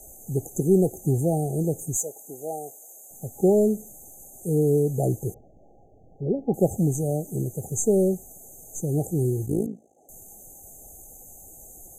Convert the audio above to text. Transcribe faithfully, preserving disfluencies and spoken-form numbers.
דוקטרינה כתובה, אין לה תפיסה כתובה, הכל אה, בעל פה. זה לא כל כך מוזר אם אתה חושב שאנחנו יודעים.